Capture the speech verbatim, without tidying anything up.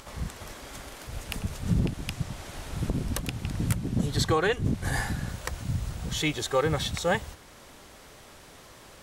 He just got in. She just got in, I should say.